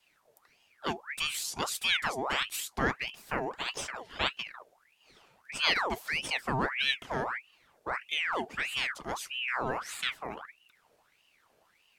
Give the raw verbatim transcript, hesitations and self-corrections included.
This mistake does not start me from watching video. Check the feature for Anchor, where you present us your several.